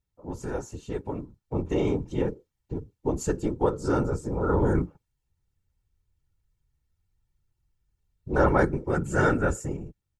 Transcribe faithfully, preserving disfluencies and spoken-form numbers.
você assistia quando, quando, tem, tinha, quando você tinha quantos anos, assim, mais ou menos? Não, mas com quantos anos, assim?